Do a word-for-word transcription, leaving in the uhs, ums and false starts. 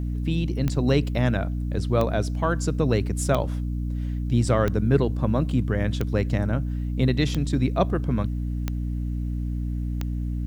feed into Lake Anna, as well as parts of the lake itself. These are the Middle Pamunkey branch of Lake Anna, in addition to the Upper Pamunkey.